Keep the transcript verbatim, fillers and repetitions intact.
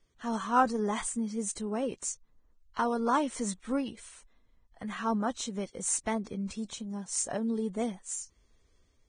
How hard a lesson it is to wait! Our life is brief, and how much of it is spent in teaching us only this.